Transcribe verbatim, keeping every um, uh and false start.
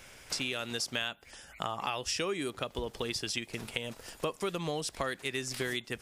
on this map. Uh, I'll show you a couple of places you can camp, but for the most part, it is very difficult